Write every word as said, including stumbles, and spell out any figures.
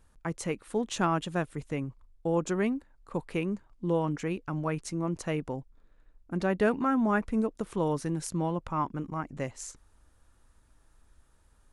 I take full charge of everything, ordering, cooking, laundry and waiting on table, and I don't mind wiping up the floors in a small apartment like this.